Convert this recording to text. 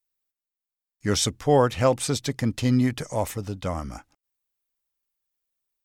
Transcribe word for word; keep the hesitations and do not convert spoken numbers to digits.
Your support helps us to continue to offer the Dharma.